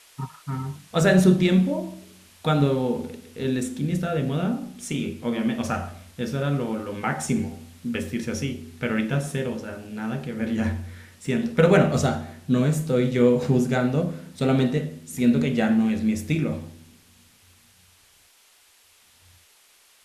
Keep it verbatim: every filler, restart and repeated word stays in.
Ajá. O sea, en su tiempo, cuando el skinny estaba de moda, sí, obviamente, o sea, eso era lo, lo máximo, vestirse así. Pero ahorita cero, o sea, nada que ver ya. Siento. Pero bueno, o sea, no estoy yo juzgando, solamente siento que ya no es mi estilo.